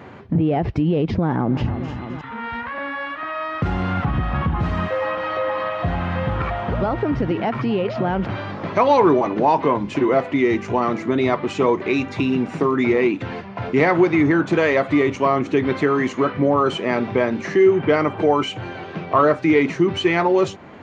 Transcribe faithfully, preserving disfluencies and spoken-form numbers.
The F D H Lounge. Welcome to the F D H Lounge. Hello, everyone. Welcome to F D H Lounge mini episode eighteen thirty-eight. You have with you here today F D H Lounge dignitaries Rick Morris and Ben Chu. Ben, of course, our F D H Hoops analyst.